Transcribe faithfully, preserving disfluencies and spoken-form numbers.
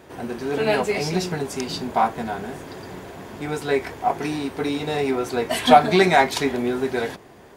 And the delivery of English pronunciation paathen nanu. He was like apdi ipdi he was like struggling actually, the music director.